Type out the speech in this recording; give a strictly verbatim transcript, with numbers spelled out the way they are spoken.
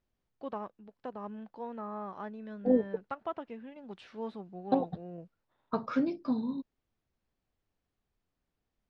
먹고 나, 먹다 남거나 어, 아니면은 땅바닥에 흘린 거 주워서 어, 먹으라고. 아, 그니까.